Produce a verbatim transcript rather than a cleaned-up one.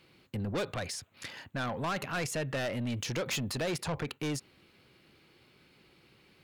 in the workplace. Now, like I said there in the introduction, today's topic is